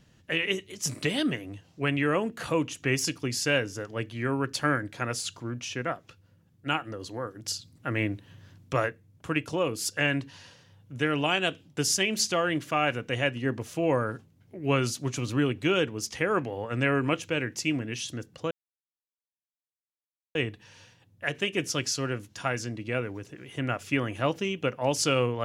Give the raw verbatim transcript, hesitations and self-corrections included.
It's damning when your own coach basically says that, like, your return kind of screwed shit up. Not in those words. I mean, but pretty close. And their lineup, the same starting five that they had the year before, was which was really good, was terrible. And they were a much better team when Ish Smith played. I think it's, like, sort of ties in together with him not feeling healthy, but also, like,